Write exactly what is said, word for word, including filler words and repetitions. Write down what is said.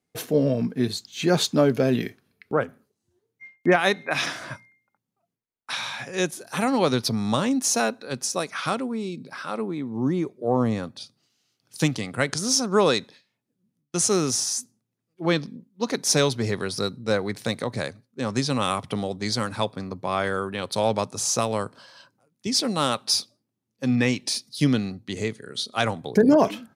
form is just no value. Right. Yeah. I, it's, I don't know whether it's a mindset. It's like, how do we, how do we reorient thinking, right? Because this is really, this is, when we look at sales behaviors that, that we think, okay, you know, these are not optimal. These aren't helping the buyer. You know, it's all about the seller. These are not innate human behaviors. I don't believe. They're not.